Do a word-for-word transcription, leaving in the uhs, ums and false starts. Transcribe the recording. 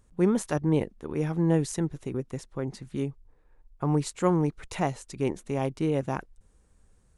We must admit that we have no sympathy with this point of view, and we strongly protest against the idea that